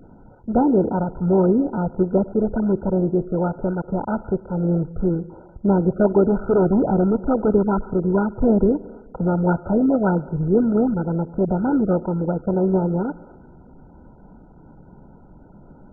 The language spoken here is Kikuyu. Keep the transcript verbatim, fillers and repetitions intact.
Daniel Arap Moi atungatire ta mũikarĩri gĩtĩ wa kĩama kĩa African Unity na agĩtongoria bũrũri arĩ mũtongoria wa bũrũri wa kerĩ kuma mwaka-inĩ wa ngiri ĩmwe magana kenda ma mĩrongo mũgwanja na inyanya